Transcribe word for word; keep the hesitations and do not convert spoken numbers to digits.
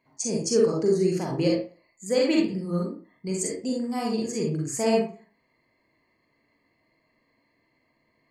Trẻ chưa có tư duy phản biện, dễ bị định hướng nên sẽ tin ngay những gì mình xem.